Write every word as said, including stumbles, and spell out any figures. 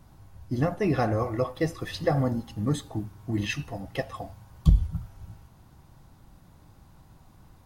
Il intègre alors l'Orchestre philharmonique de Moscou où il joue pendant quatre ans.